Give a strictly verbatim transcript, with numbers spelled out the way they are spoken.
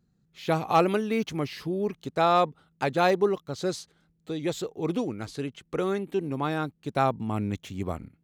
شاہ عالمن لیٖچھ مشہوٗر کِتاب عجائب القصص تہٕ یۄسہٕ اُردوٗ نثرٕچ پرٛٲنۍ تہٕ نمایاں کِتاب ماننہٕ چھِ یِوان۔